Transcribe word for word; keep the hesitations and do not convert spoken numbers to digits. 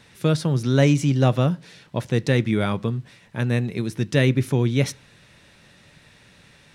First one was Lazy Lover off their debut album, and then it was The Day Before Yesterday.